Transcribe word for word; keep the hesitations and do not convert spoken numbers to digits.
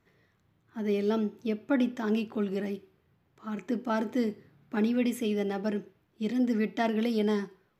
அதையெல்லாம் எப்படி தாங்கிக் கொள்கிறாய்? பார்த்து பார்த்து பணிவிடை செய்த நபர் இறந்து விட்டார்களே என